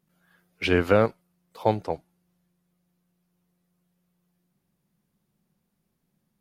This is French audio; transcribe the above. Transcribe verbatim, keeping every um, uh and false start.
J'ai vingt, trente ans.